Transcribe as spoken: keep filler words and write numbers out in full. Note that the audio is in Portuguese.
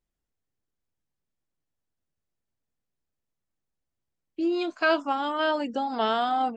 Sim, o cavalo indomável.